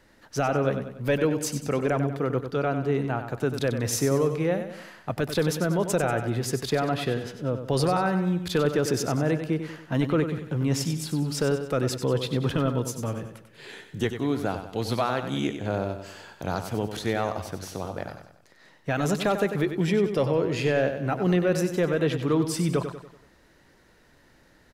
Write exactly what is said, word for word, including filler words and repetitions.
Zároveň vedoucí programu pro doktorandy na katedře misiologie. A Petře, my jsme moc rádi, že jsi přijal naše pozvání, přiletěl jsi z Ameriky a několik měsíců se tady společně budeme moct bavit. Děkuji za pozvání, rád jsem ho přijal a jsem s vámi rád. Já na začátek využiju toho, že na univerzitě vedeš budoucí doktor.